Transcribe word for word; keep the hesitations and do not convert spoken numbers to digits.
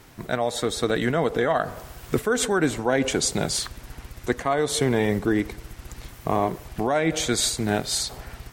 and also so that you know what they are. The first word is righteousness, the kaiosune in Greek. Uh, righteousness.